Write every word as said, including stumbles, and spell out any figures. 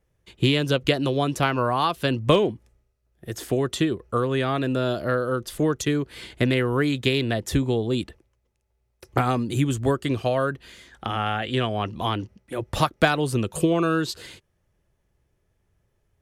He ends up getting the one-timer off, and boom, it's four two early on in the, or, or it's four two, and they regain that two-goal lead. Um, he was working hard, uh, you know, on on you know puck battles in the corners.